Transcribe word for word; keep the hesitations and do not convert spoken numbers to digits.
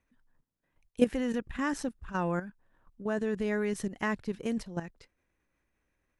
If it is a passive power, whether there is an active intellect,